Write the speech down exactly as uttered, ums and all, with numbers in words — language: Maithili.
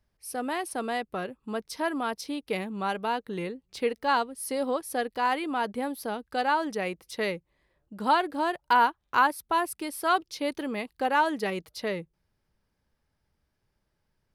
समय समय पर मच्छर माछीकेँ मारबाक लेल छिड़काव सेहो सरकारी माध्यमसँ कराओल जाइत छै, घर घर आ आसपास के सब क्षेत्रमे कराओल जाइत छै।